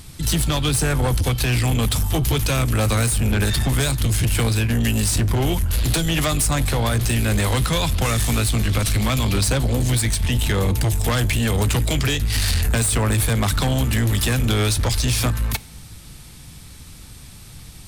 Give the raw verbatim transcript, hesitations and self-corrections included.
Collectif Nord-de-Sèvres, protégeons notre eau potable, adresse une lettre ouverte aux futurs élus municipaux. deux mille vingt-cinq aura été une année record pour la Fondation du patrimoine en Deux-Sèvres. On vous explique pourquoi et puis retour complet sur les faits marquants du week-end sportif.